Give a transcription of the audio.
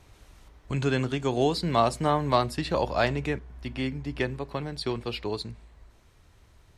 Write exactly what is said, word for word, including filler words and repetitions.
Unter den rigorosen Maßnahmen waren sicher auch einige, die gegen die Genfer Konvention verstoßen.